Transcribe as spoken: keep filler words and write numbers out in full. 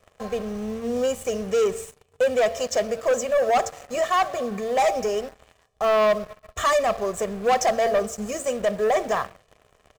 been missing this in their kitchen, because you know what? You have been blending um, pineapples and watermelons using the blender.